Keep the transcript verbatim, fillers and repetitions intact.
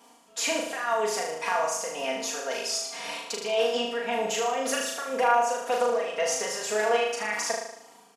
two thousand Palestinians released. Today, Ibrahim joins us from Gaza for the latest as Israeli attacks